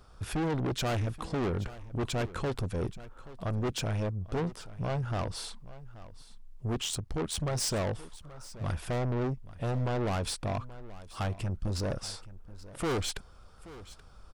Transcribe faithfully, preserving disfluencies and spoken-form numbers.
The field which I have cleared, which I cultivate, on which I have built my house, which supports myself, my family, and my livestock, I can possess. First,